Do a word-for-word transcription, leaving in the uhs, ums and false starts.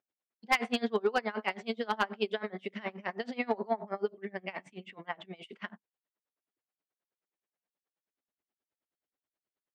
不太清楚，如果你要感兴趣的话，可以专门去看一看。但是因为我跟我朋友都不是很感兴趣，我们俩就没去看。